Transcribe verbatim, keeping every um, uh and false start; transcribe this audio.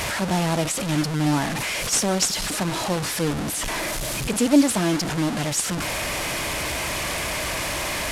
probiotics, and more, sourced from whole foods. It's even designed to promote better sleep.